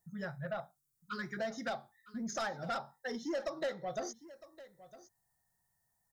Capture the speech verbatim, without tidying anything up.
กูอยากได้แบบอะไรก็ได้ที่แบบมึงใส่แล้วแบบไอ้เหี้ยต้องเด่นกว่าเจ้าเหี้ยต้องเด่นกว่าเจ้า